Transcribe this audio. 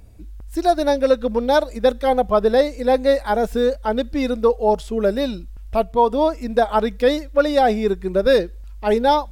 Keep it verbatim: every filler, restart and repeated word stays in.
சில தினங்களுக்கு முன்னர் இதற்கான பதிலை இலங்கை அரசு அனுப்பியிருந்த ஓர் சூழலில் தற்போது இந்த அறிக்கை வெளியாகி இருக்கின்றது. ஐநா